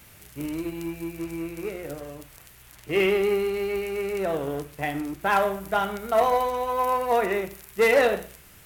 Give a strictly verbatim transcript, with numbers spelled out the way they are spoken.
Heal, heal ten thousand, oh, did